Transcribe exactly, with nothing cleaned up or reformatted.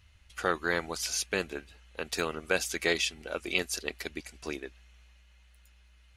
The program was suspended until an investigation of the incident could be completed.